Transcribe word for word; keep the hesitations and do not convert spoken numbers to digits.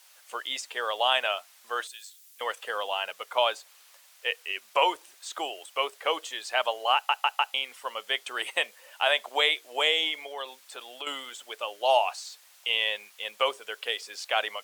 for East Carolina versus North Carolina, because it, it, both schools, both coaches have a lot to gain from a victory, and I think way, way more to lose with a loss in, in both of their cases, Scotty Montgomery.